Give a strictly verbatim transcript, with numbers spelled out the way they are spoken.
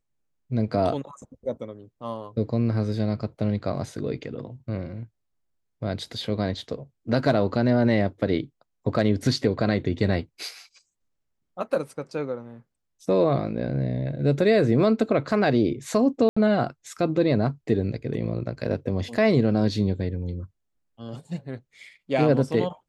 なんか、こんなはずなかったのに。あこんなはずじゃなかったのに感はすごいけど、うん。まあちょっとしょうがない。ちょっと。だからお金はね、やっぱり他に移しておかないといけない。あったら使っちゃうからね。そうなんだよね。でとりあえず今のところはかなり相当なスカッドにはなってるんだけど、今の段階。だってもう控えにロナウジーニョがいるもん、今。うんいや、今だって、もうその